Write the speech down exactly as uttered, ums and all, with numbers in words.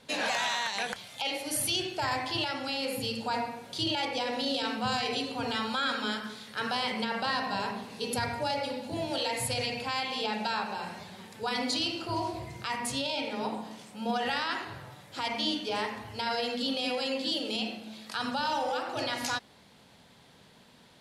Elfu sita kila mwezi kwa kila jamii ambayo iko na mama ambaye na baba, itakuwa jukumu la serikali ya baba. Wanjiku, Atieno, Mora, Hadija na wengine wengine ambao wako na